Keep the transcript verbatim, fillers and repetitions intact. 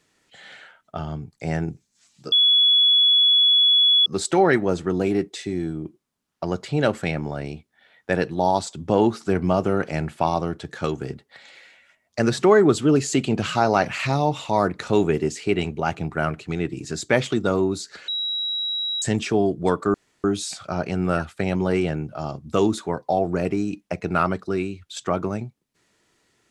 Um, and the, the story was related to a Latino family that had lost both their mother and father to COVID. And the story was really seeking to highlight how hard COVID is hitting Black and brown communities, especially those essential workers uh, in the family and uh, those who are already economically struggling.